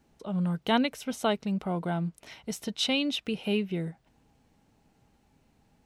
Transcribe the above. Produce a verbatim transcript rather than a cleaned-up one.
of an organics recycling program is to change behavior